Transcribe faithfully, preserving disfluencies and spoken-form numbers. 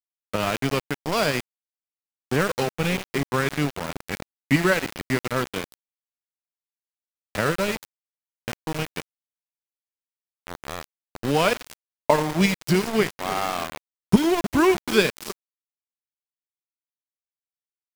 uh, I do love Chick-fil-A. They're opening a brand new one. And be ready if you haven't heard this. Paradise, Central Lincoln. What are we doing? Wow. Who approved this?